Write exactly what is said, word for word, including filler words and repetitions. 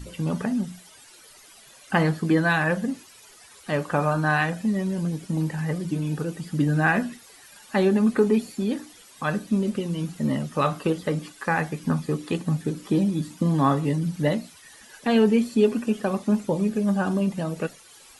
De meu pai não. Aí eu subia na árvore. Aí eu ficava lá na árvore, né? Minha mãe com muita raiva de mim por eu ter subido na árvore. Aí eu lembro que eu descia. Olha que independência, né? Eu falava que eu ia sair de casa, que não sei o que, que não sei o que. Isso com nove anos, dez. Aí eu descia porque eu estava com fome e perguntava a mãe dela pra